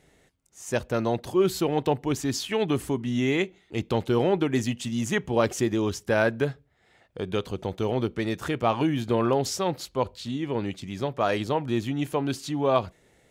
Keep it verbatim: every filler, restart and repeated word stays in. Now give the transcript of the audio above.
Certains d'entre eux seront en possession de faux billets et tenteront de les utiliser pour accéder au stade. D'autres tenteront de pénétrer par ruse dans l'enceinte sportive en utilisant par exemple des uniformes de steward.